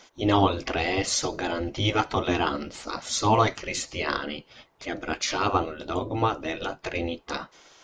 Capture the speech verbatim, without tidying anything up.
Inoltre esso garantiva tolleranza solo ai cristiani, che abbracciavano il dogma della Trinità.